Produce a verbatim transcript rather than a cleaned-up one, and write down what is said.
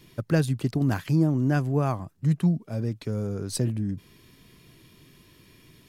La place du piéton n'a rien à voir du tout avec euh, celle du